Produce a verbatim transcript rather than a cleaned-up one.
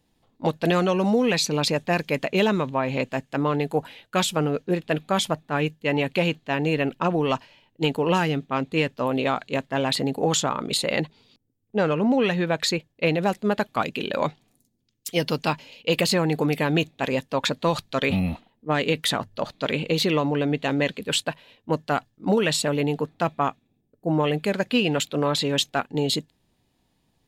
Mutta ne on ollut mulle sellaisia tärkeitä elämänvaiheita, että mä oon niin kuin kasvanut, yrittänyt kasvattaa itseäni ja kehittää niiden avulla niin kuin laajempaan tietoon ja, ja tällaiseen niin kuin osaamiseen. Ne on ollut mulle hyväksi, ei ne välttämättä kaikille ole. Ja tota, eikä se ole niin kuin mikään mittari, että onko sä tohtori mm. vai eikö sä ole tohtori. Ei silloin mulle mitään merkitystä, mutta mulle se oli niin kuin tapa, kun mä olin kerta kiinnostunut asioista, niin sitten